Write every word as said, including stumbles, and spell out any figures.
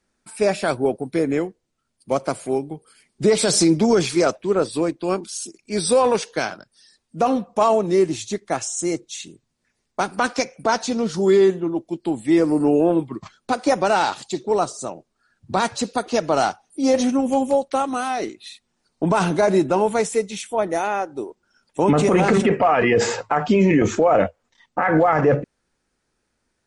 fecha a rua com pneu, bota fogo, deixa assim duas viaturas, oito homens, isola os caras, dá um pau neles de cacete, bate, bate no joelho, no cotovelo, no ombro, para quebrar a articulação. Bate para quebrar. E eles não vão voltar mais. O Margaridão vai ser desfolhado. Vão Mas tirar... por incrível que pareça, aqui em Juiz de Fora, a guarda